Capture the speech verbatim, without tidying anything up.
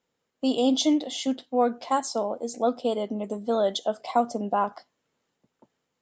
The ancient Schuttborg Castle is located near the village of Kautenbach.